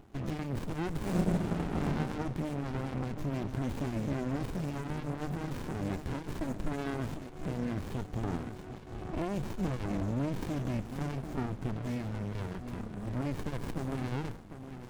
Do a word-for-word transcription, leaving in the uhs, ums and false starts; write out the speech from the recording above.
Being food, hoping you very much we appreciate you listening along with us for your constant prayers and your support. Each day we should be thankful to be an American. At least that's the way I